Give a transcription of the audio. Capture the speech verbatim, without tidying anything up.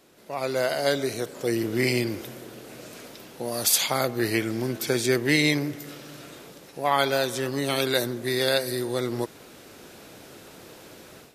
وعلى آله الطيبين وأصحابه المنتجبين وعلى جميع الأنبياء والمرسلين.